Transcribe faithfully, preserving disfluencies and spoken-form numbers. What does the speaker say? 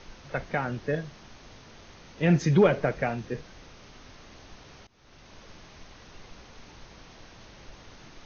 attaccante, e anzi due attaccanti.